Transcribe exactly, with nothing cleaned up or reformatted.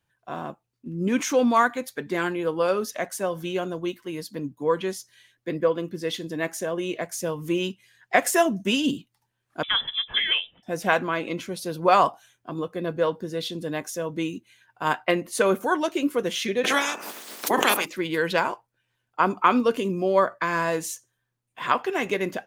Uh, neutral markets, but down near the lows. X L V on the weekly has been gorgeous. Been building positions in X L E, X L V, X L B uh, has had my interest as well. I'm looking to build positions in X L B. Uh, and so if we're looking for the shoe to drop, we're probably three years out. I'm I'm looking more as how can I get into